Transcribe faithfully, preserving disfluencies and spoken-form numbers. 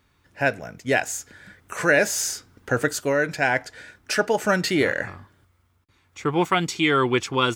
Headland, yes. Chris, perfect score intact. Triple Frontier. Uh-huh. Triple Frontier, which was